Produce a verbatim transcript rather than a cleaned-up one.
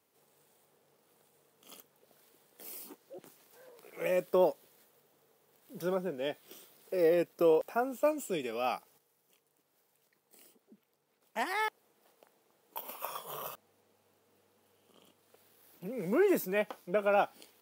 えーっとすいませんね。えーっと炭酸水ではあー無理ですね。だから